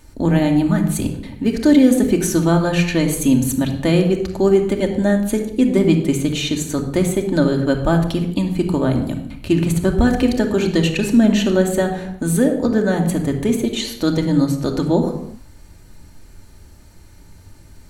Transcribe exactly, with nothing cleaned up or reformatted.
У реанімації Вікторія зафіксувала ще сім смертей від ковід дев'ятнадцять і дев'ять тисяч шістсот десять нових випадків інфікування. Кількість випадків також дещо зменшилася з одинадцять тисяч сто дев'яносто два